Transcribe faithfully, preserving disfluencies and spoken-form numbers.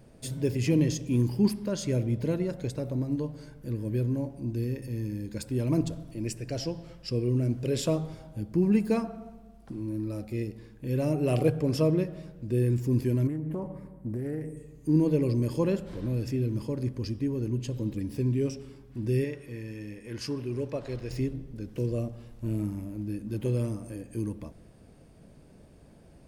Decisiones injustas y arbitrarias que está tomando el Gobierno de eh, Castilla-La Mancha, en este caso sobre una empresa eh, pública en la que era la responsable del funcionamiento de uno de los mejores, por no decir el mejor dispositivo de lucha contra incendios de eh, el sur de Europa, que es decir, de toda, uh, de, de toda eh, Europa.